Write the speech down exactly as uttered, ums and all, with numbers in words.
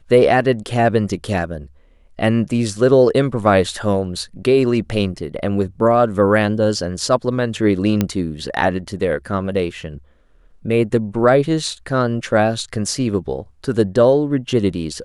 They added cabin to cabin, and these little improvised homes, gaily painted and with broad verandas and supplementary lean-tos added to their accommodation, made the brightest contrast conceivable to the dull rigidities